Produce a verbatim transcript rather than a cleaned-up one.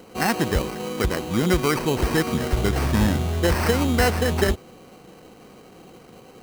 Antidote for that universal sickness of sin. The same message that